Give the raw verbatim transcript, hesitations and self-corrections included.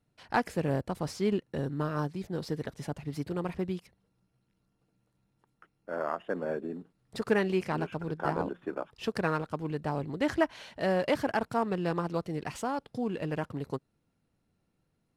أكثر تفاصيل مع ضيفنا أستاذ الاقتصاد حبيب زيتونة. مرحبا بك. عسلامة هادين. شكرا لك على قبول الدعوة. شكرا على قبول الدعوة المداخلة. آخر أرقام المعهد الوطني للإحصاء تقول الرقم اللي كنت